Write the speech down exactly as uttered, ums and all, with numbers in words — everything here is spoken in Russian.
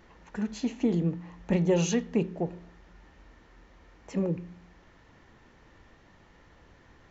включи фильм придержи тьму